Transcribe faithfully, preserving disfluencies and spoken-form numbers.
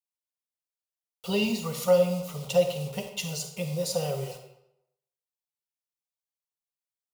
Please refrain from taking pictures in this area.